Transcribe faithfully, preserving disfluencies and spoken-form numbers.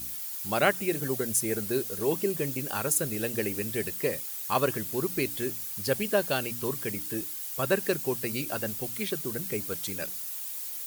மராட்டியர்களுடன் சேர்ந்து ரோஹில்கண்டின் அரச நிலங்களை வென்றெடுக்க அவர்கள் பொறுப்பேற்று ஜபிதா கானை தோற்கடித்து பதர்கர் கோட்டையை அதன் பொக்கிஷத்துடன் கைப்பற்றினர்.